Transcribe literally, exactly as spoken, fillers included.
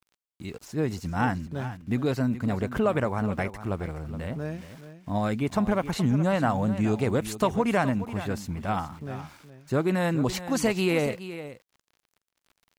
쓰여지지만 네. 미국에서는 그냥 우리가 클럽이라고 하는 걸 나이트 클럽이라고 그러는데 네. 어, 이게 천팔백팔십육 년에 나온 뉴욕의 웹스터 홀이라는 곳이었습니다. 네. 여기는 뭐 십구 세기에